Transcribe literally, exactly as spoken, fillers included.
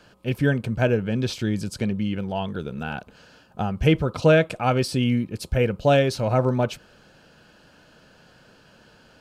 If you're in competitive industries, it's going to be even longer than that. Um, pay per click, obviously it's pay to play. So however much